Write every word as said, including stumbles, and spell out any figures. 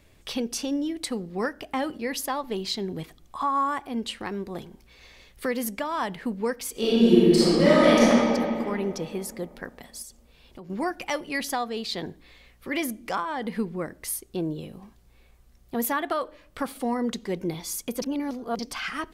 Continue to work out your salvation with awe and trembling, for it is God who works in you to will it out according to his good purpose. Work out your salvation, for it is God who works in you. Now, it's not about performed goodness. It's an inner love to tap